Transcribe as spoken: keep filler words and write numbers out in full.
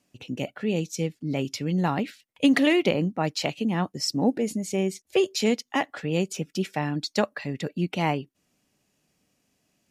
You can get creative later in life, including by checking out the small businesses featured at creativity found dot co dot uk.